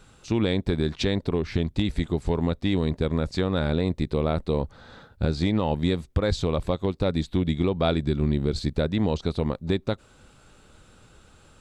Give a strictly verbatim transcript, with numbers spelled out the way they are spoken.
consulente del Centro Scientifico Formativo Internazionale intitolato Zinoviev presso la Facoltà di Studi Globali dell'Università di Mosca. Insomma, detta